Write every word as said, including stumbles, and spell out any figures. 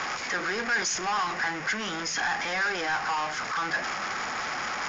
The river is long and drains an area of on the